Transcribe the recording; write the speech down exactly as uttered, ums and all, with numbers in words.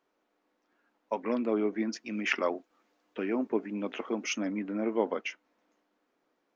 "Oglądał ją więc i myślał: to ją powinno trochę przynajmniej denerwować."